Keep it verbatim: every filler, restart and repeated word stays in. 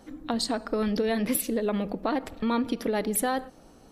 așa că în doi ani de zile l-am ocupat. M-am titularizat.